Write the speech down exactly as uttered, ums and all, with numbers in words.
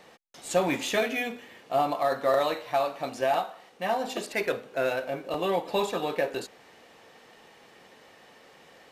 So we've showed you um, our garlic, how it comes out. Now let's just take a, a, a little closer look at this.